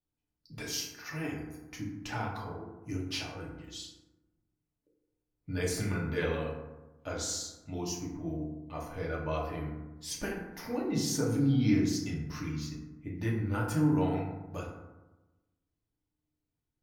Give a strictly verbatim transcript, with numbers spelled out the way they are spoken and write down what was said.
the strength to tackle your challenges. Nelson Mandela, as most people have heard about him, spent twenty-seven years in prison. He did nothing wrong, but